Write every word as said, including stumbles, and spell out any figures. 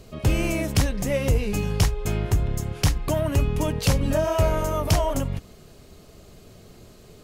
If today, gonna put your love